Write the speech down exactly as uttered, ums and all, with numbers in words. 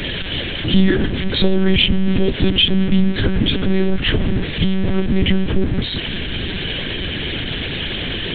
Here, acceleration and deflection being currents of an electron with few nanometer force.